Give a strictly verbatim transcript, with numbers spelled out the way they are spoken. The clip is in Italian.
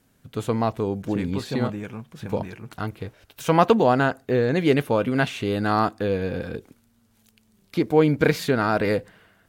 tutto sommato buonissima. Sì, possiamo dirlo, possiamo può, dirlo. Anche tutto sommato buona, eh, ne viene fuori una scena eh, che può impressionare